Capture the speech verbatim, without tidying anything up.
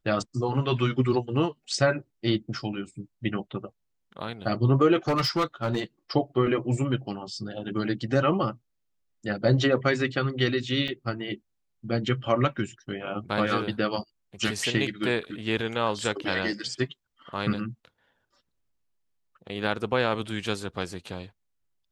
Ya aslında onun da duygu durumunu sen eğitmiş oluyorsun bir noktada. Aynen. Yani bunu böyle konuşmak hani çok böyle uzun bir konu aslında. Yani böyle gider ama ya bence yapay zekanın geleceği hani bence parlak gözüküyor ya. Bence Bayağı de. bir devam olacak bir şey gibi Kesinlikle gözüküyor. yerini alacak Soruya yani. gelirsek. Hı Aynen. hı. E, İleride bayağı bir duyacağız yapay zekayı.